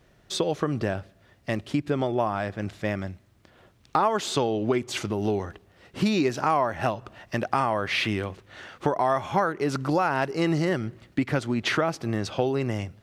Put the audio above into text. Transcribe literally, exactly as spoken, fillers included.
soul from death and keep them alive in famine. Our soul waits for the Lord. He is our help and our shield. For our heart is glad in him because we trust in his holy name.